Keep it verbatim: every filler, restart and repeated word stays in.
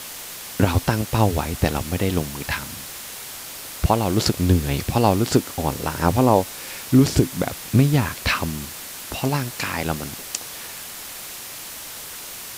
เราตั้งเป้าไว้แต่เราไม่ได้ลงมือทำเพราะเรารู้สึกเหนื่อยเพราะเรารู้สึกอ่อนล้าเพราะเรารู้สึกแบบไม่อยากทำเพราะร่างกายเรามัน